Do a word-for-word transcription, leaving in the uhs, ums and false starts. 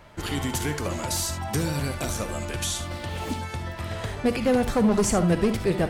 Ხედით რეკლამას და არა აღალამბებს. მე კიდევ ერთხელ მოგესალმებით პირდაპირ